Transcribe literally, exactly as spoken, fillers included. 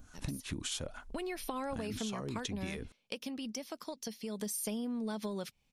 Thank you, sir. When you're far away from your partner, it can be difficult to feel the same level of